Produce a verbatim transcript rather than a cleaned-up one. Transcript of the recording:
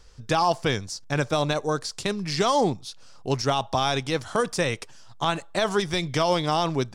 Dolphins. N F L Network's Kim Jones will drop by to give her take on everything going on with